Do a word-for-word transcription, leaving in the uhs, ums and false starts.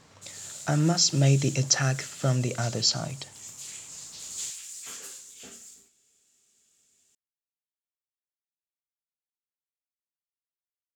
I must make the attack from the other side.